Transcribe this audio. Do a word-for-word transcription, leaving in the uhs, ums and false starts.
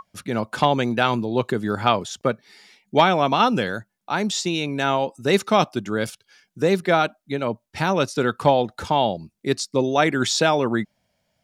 you know, calming down the look of your house. But while I'm on there, I'm seeing now they've caught the drift. They've got, you know, palettes that are called Calm. It's the lighter celery